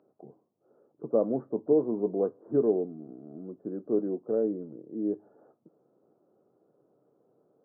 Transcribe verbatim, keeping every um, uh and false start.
потому что тоже заблокирован на территории Украины. И